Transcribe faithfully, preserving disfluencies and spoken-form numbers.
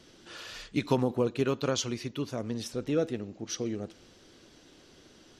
Y como cualquier otra solicitud administrativa, tiene un curso y una